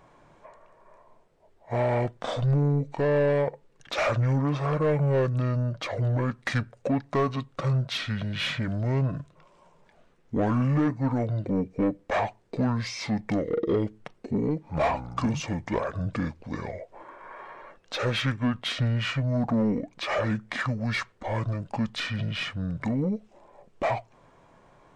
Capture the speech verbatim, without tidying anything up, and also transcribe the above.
아, 부모가 자녀를 사랑하는 정말 깊고 따뜻한 진심은 원래 그런 거고 바꿀 수도 없고 바뀌어서도 안 되고요. 자식을 진심으로 잘 키우고 싶어하는 그 진심도 바꾸고